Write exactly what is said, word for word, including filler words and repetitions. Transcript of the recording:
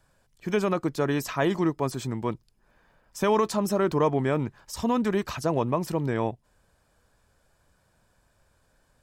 휴대전화 끝자리 사일구육 번 쓰시는 분, 세월호 참사를 돌아보면 선원들이 가장 원망스럽네요.